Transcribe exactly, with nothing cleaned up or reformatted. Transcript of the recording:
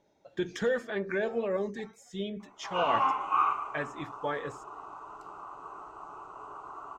The turf and gravel around it seemed charred, as if by a